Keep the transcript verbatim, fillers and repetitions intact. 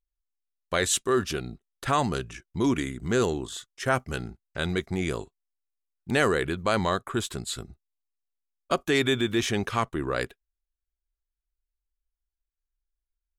By Spurgeon, Talmage, Moody, Mills, Chapman, and McNeill. Narrated by Mark Christensen. Updated edition copyright